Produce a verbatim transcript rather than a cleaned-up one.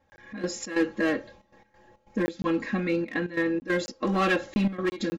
has said that there's one coming, and then there's a lot of FEMA regions